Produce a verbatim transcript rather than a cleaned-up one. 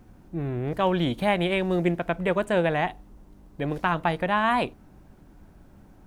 อืมเกาหลีแค่นี้เองมึงบินไปแป๊บเดียวก็เจอกันแล้วเดี๋ยวมึงตามไปก็ได้